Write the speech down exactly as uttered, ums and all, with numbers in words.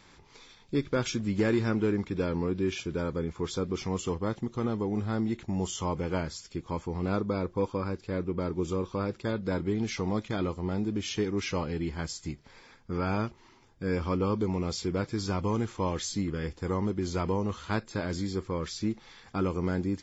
یک بخش دیگری هم داریم که در موردش در اولین فرصت با شما صحبت میکنم و اون هم یک مسابقه است که کاف هنر برپا خواهد کرد و برگزار خواهد کرد در بین شما که علاقمند به شعر و شاعری هستید و حالا به مناسبت زبان فارسی و احترام به زبان و خط عزیز فارسی علاقمندید